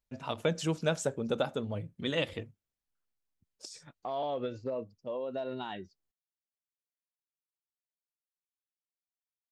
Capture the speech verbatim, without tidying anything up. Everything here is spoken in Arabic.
انت حرفيا تشوف نفسك وانت تحت الميه من الاخر. اه بالظبط، هو ده اللي انا عايزه.